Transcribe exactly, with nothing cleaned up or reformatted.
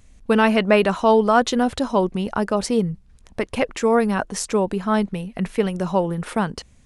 When I had made a hole large enough to hold me, I got in, but kept drawing out the straw behind me and filling the hole in front.